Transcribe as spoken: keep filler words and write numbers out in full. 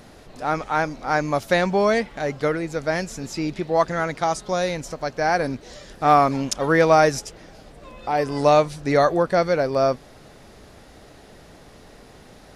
I'm I'm I'm a fanboy. I go to these events and see people walking around in cosplay and stuff like that, and um, I realized I love the artwork of it. I love